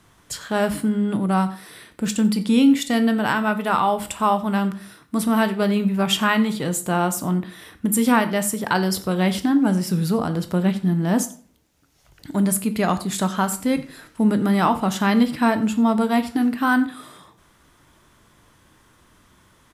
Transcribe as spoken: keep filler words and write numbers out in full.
treffen oder bestimmte Gegenstände mit einmal wieder auftauchen. Dann muss man halt überlegen, wie wahrscheinlich ist das. Und mit Sicherheit lässt sich alles berechnen, weil sich sowieso alles berechnen lässt. Und es gibt ja auch die Stochastik, womit man ja auch Wahrscheinlichkeiten schon mal berechnen kann.